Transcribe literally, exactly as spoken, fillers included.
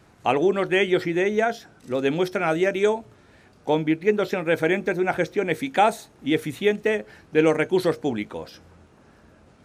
Algunos de ellos y de ellas lo demuestran a diario, convirtiéndose en referentes de una gestión eficaz y eficiente de los recursos públicos.